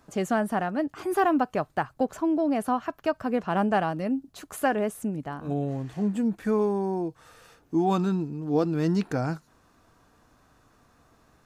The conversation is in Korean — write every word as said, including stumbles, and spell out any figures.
재수한 사람은 한 사람밖에 없다. 꼭 성공해서 합격하길 바란다라는 축사를 했습니다. 오, 홍준표 의원은 원 왜니까?